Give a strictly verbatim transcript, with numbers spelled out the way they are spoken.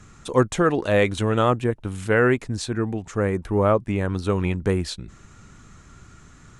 or turtle eggs are an object of very considerable trade throughout the Amazonian basin.